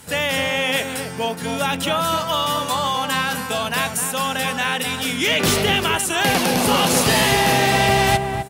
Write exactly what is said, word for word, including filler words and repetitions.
僕は今日もなんとなくそれなりに生きてます。そして